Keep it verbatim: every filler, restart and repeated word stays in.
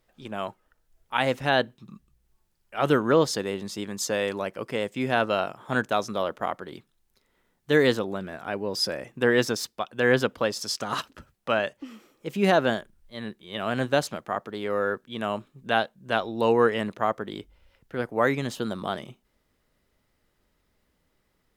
you know, I have had other real estate agents even say, like, okay, if you have a one hundred thousand dollars property, there is a limit, I will say. There is a spot, there is a place to stop. But if you have a, in, you know, an investment property or, you know, that, that lower end property, you're like, why are you going to spend the money?